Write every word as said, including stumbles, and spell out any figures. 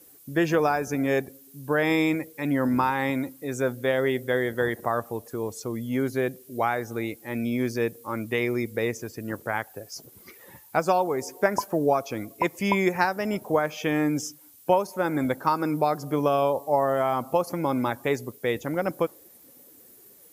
visualizing it, brain and your mind is a very, very, very powerful tool. So use it wisely and use it on a daily basis in your practice. As always, thanks for watching. If you have any questions, post them in the comment box below or uh, post them on my Facebook page. I'm going to put